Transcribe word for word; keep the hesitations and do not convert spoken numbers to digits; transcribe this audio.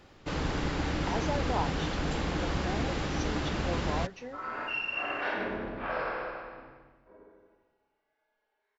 As I watched, the planet seemed to grow larger